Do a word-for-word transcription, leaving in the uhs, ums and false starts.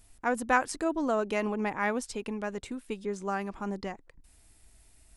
I was about to go below again when my eye was taken by the two figures lying upon the deck.